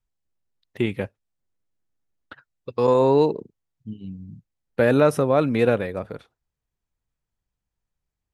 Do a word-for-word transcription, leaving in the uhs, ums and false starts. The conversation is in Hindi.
ठीक है। तो हम्म, पहला सवाल मेरा रहेगा फिर।